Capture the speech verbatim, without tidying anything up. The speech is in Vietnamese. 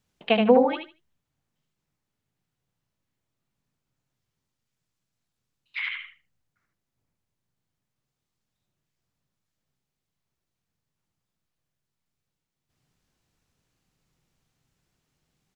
càng vui.